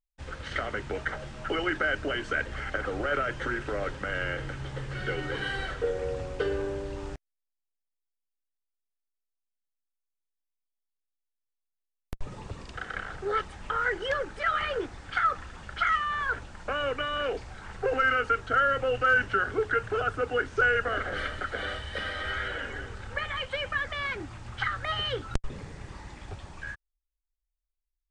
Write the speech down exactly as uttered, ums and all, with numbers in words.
Comic book. Lily Pad playset. And the red-eyed tree frog man. Dozy. What are you doing? Help! Help! Oh no! Melina's in terrible danger. Who could possibly save her? Red-eyed tree frog man! Help me!